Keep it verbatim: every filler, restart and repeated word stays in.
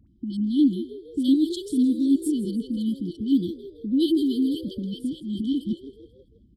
मानवाने सामाजिक समूहाचे विघटन करताना वेगवेगळ्या प्रकारचे आधार घेतले.